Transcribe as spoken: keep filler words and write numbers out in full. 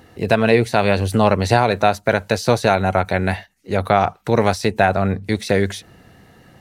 Ja tämmöinen yksiavioisuusnormi, sehän oli taas periaatteessa sosiaalinen rakenne, joka turvasi sitä, että on yksi ja yksi